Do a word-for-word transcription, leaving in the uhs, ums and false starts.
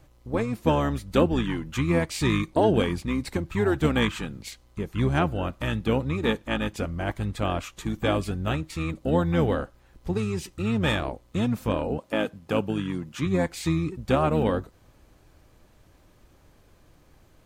Wavefarms W G X C always needs computer donations. If you have one and don't need it and it's a Macintosh two thousand nineteen or newer, please email info at w g x c dot org